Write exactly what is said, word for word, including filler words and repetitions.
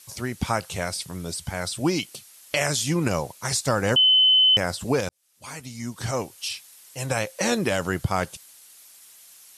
three podcasts from this past week. As you know, I start every podcast with, why do you coach? And I end every podcast